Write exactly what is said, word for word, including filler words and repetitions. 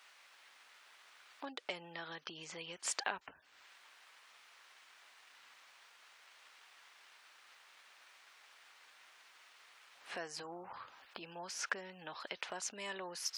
und ändere diese jetzt ab. Versuch, die Muskeln noch etwas mehr loszulassen.